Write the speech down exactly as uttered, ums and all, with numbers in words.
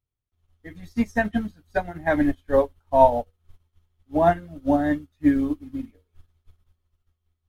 If you see symptoms of someone having a stroke, call one one two immediately.